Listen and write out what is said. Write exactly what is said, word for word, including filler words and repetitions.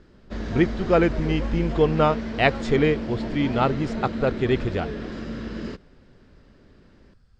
মৃত্যুকালে তিনি তিন কন্যা, এক ছেলে ও স্ত্রী নার্গিস আক্তারকে রেখে যান।